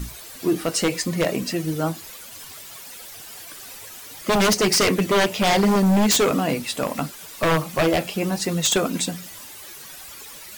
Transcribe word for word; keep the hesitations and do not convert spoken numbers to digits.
ud fra teksten her indtil videre. Det næste eksempel, det er kærligheden misunder ikke, står der, og hvor jeg kender til misundelse.